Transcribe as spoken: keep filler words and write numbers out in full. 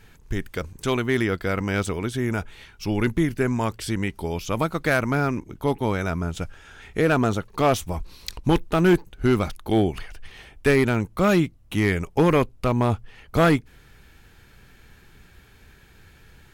pitkä. Se oli viljakäärme ja se oli siinä suurin piirtein maksimikoossa, vaikka käärmehän koko elämänsä, elämänsä kasva. Mutta nyt, hyvät kuulijat, teidän kaikkien odottama, kaikki